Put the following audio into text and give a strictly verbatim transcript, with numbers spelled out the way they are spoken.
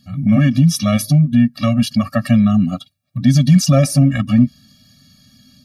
neue Dienstleistung, die, glaube ich, noch gar keinen Namen hat. Und diese Dienstleistung erbringt